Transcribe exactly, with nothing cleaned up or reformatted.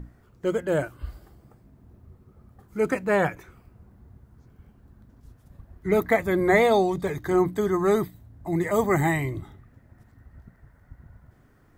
Look at that. Look at that. Look at the nails that come through the roof on the overhang.